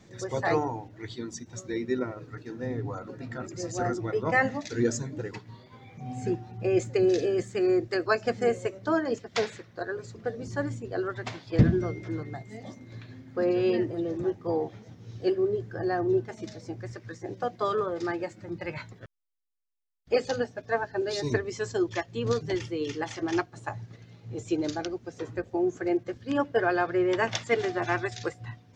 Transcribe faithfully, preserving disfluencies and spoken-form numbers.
Las pues cuatro hay. regioncitas de ahí de la región de Guadalupe y Calvo, sí se resguardó, pero ya se entregó. Sí, este, eh, se entregó al jefe de sector, el jefe de sector a los supervisores y ya lo recogieron los, los maestros. Fue el, el único, el único, la única situación que se presentó, todo lo demás ya está entregado. Eso lo está trabajando ya sí. Servicios Educativos desde la semana pasada. Sin embargo, pues este fue un frente frío, pero a la brevedad se les dará respuesta.